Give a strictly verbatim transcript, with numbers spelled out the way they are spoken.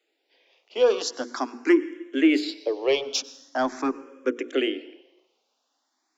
Here is the complete list arranged alphabetically.